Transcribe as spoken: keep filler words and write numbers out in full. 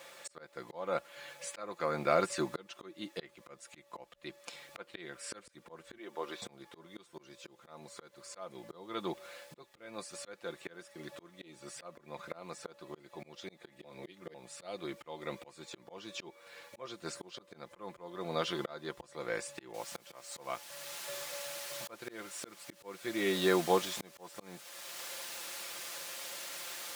Sveta Gora, starokalendarci u Grčkoj i egipatski kopti. Patrijarh srpski Porfirije božićnu liturgiju služit će u hramu Svetog Save u Beogradu, dok prenose svete arhijerejske liturgije iza sabornog hrama Svetog velikomučenika Gilana u Novom Sadu i program posvećen Božiću možete slušati na prvom programu našeg radija posle vesti u osam časova. Patrijarh srpski Porfirije je u božićnoj poslanici